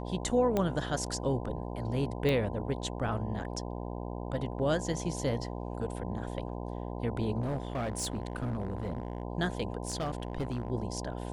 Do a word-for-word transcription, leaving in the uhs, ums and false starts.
He tore one of the husks open and laid bare the rich brown nut. But it was, as he said, good for nothing, there being no hard, sweet kernel within, nothing but soft, pithy, woolly stuff.